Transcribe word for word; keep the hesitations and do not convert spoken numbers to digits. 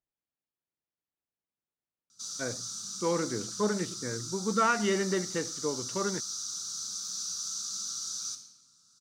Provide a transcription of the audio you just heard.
Evet. Doğru diyorsun. Torun istiyoruz. Bu, bu da yerinde bir tespit oldu. Torun